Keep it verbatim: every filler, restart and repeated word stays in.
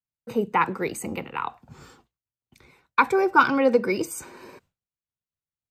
take that grease and get it out. After we've gotten rid of the grease,